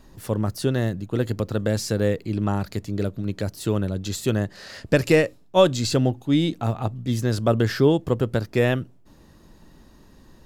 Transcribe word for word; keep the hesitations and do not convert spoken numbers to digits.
formazione di quella che potrebbe essere il marketing, la comunicazione, la gestione, perché oggi siamo qui a, a Business Barbershow proprio perché